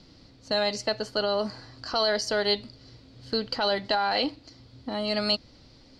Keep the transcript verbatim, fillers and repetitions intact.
So I just got this little color assorted food colored dye. Uh, you're going to make